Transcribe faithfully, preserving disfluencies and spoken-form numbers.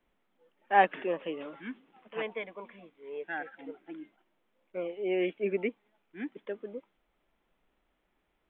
আর কিছু খাই যাবো তুমি এত এরকম খাই হ্যাঁ এই এই দি হুম এটা করে